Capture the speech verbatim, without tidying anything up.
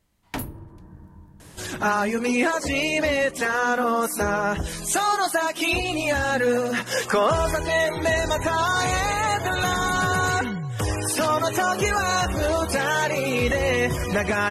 歩み始めたのさ、その先にある交差点でまた会えたら、その時は二人で長い